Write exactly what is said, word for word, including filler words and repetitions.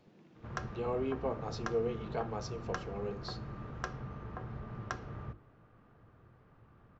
Dondre bought Nasi Goreng Ikan Masin For Florence